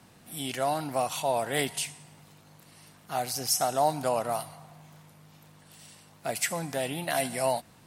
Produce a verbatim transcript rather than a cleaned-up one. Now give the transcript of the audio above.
ایران و خارج عرض سلام دارم و چون در این ایام